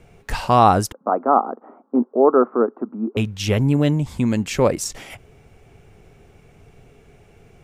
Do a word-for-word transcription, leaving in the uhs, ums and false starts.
caused by God in order for it to be a genuine human choice.